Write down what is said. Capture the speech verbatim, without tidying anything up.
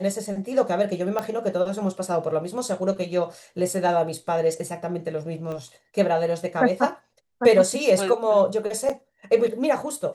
en ese sentido, que a ver, que yo me imagino que todos hemos pasado por lo mismo, seguro que yo les he dado a mis padres exactamente los mismos quebraderos de cabeza, pero sí, es Pues como, yo qué sé, eh, pues mira, justo,